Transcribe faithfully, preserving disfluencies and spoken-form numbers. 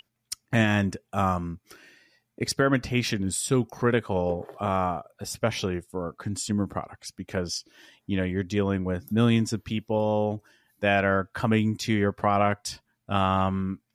And um, experimentation is so critical, uh, especially for consumer products, because, you know, you're dealing with millions of people that are coming to your product um,